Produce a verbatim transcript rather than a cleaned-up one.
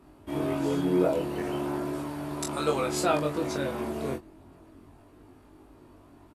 Allora, sabato c'è